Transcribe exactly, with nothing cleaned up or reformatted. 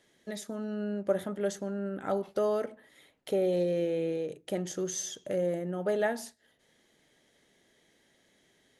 Es un, por ejemplo, es un autor que, que en sus eh, novelas